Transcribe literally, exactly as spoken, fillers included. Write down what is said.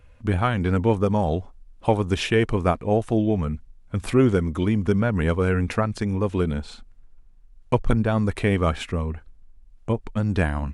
Behind and above them all hovered the shape of that awful woman, and through them gleamed the memory of her entrancing loveliness. Up and down the cave I strode, up and down,